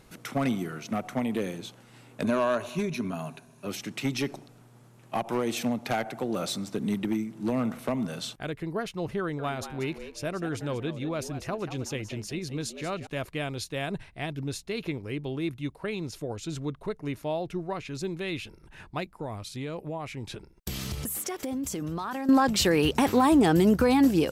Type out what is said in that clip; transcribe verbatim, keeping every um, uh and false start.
twenty years, not twenty days. And there are a huge amount of strategic, operational, and tactical lessons that need to be learned from this. At a congressional hearing last week, senators noted U S intelligence agencies misjudged Afghanistan and mistakenly believed Ukraine's forces would quickly fall to Russia's invasion. Mike Gracia, Washington. Step into modern luxury at Langham in Grandview.